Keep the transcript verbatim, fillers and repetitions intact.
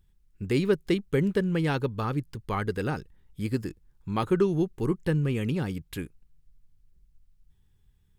தெய்வத்தைப் பெண் தன்மையாகப் பாவித்துப் பாடுதலால் இஃது மகடூஉப் பொருட்டன்மை அணி ஆயிற்று.